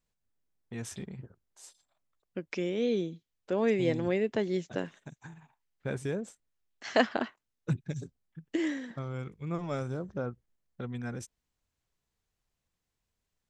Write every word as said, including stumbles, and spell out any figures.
Y así. Ok, todo muy bien, Y muy detallista. gracias. A ver, uno más ya para terminar esto.